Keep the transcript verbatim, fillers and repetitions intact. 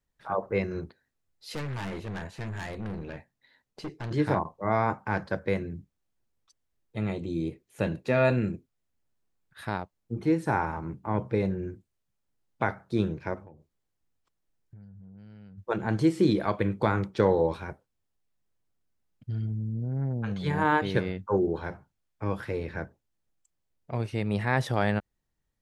เอาเป็นเซี่ยงไฮ้ใช่ไหมเซี่ยงไฮ้หนึ่งเลยที่อันที่สองก็อาจจะเป็นยังไงดีเซินเจิ้นครับอันที่สามเอาเป็นปักกิ่งครับผมอืส่วนมอันที่สี่เอาเป็นกวางโจวครับอืมอันที่ห้าโอเคเฉิงตูครับโอเคครับโอเคมีห้าช้อยเนาะ